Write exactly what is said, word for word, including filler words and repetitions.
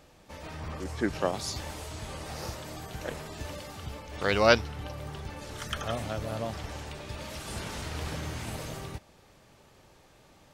With two cross. Okay. Raid wide. I don't have that on.